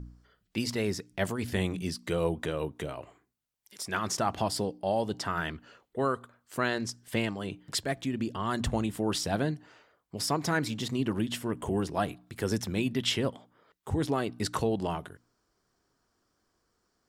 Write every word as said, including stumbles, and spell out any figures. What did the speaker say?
These days, everything is go, go, go. It's nonstop hustle all the time. Work, friends, family expect you to be on twenty-four seven. Well, sometimes you just need to reach for a Coors Light because it's made to chill. Coors Light is cold lager.